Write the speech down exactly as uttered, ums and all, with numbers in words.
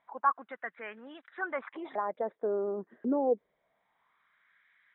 discuta cu cetățenii, sunt deschiși la această nouă